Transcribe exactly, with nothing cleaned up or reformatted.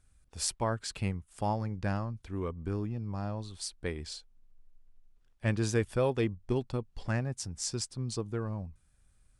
The sparks came falling down through a billion miles of space. And as they fell, they built up planets and systems of their own.